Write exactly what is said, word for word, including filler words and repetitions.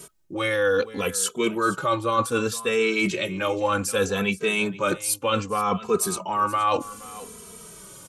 where like Squidward comes onto the stage and no one says anything, but SpongeBob puts his arm out